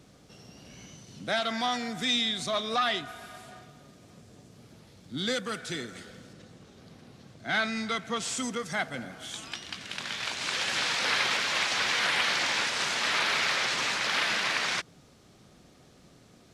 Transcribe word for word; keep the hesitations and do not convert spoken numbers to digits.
that among these are life, liberty, and the pursuit of happiness.